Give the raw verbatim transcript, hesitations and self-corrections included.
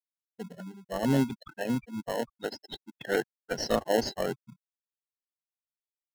Mit einem warmen Getränk im Bauch lässt sich die Kälte besser aushalten.